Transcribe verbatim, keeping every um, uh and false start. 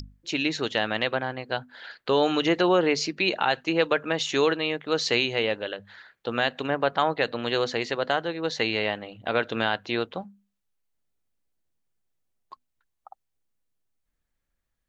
Chilli सोचा है मैंने बनाने का। तो मुझे तो वो रेसिपी आती है, बट मैं श्योर नहीं हूँ कि वो सही है या गलत। तो मैं तुम्हें बताऊं क्या, तुम मुझे वो सही से बता दो कि वो सही है या नहीं, अगर तुम्हें आती हो तो।